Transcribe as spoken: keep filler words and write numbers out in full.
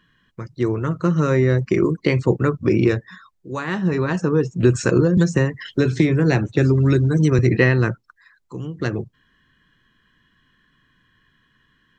Mặc dù nó có hơi ờ, kiểu trang phục nó bị ờ, quá hơi quá so với lịch sử á, nó sẽ lên phim nó làm cho lung linh đó, nhưng mà thiệt ra là cũng là một